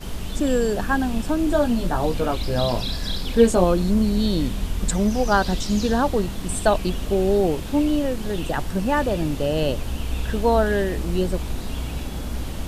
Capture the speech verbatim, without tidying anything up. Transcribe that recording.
트 하는 선전이 나오더라고요. 그래서 이미 정부가 다 준비를 하고 있어 있고 통일을 이제 앞으로 해야 되는데 그걸 위해서